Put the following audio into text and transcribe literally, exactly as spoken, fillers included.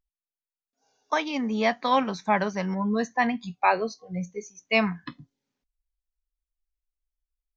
Hoy en día todos los faros del mundo están equipados con este sistema.